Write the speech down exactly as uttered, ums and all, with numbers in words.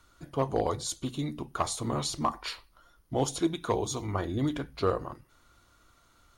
to avoid speaking to customers much, mostly because of my limited German.